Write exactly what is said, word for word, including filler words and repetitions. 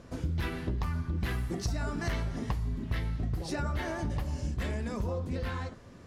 Jamming, jamming, and I hope you like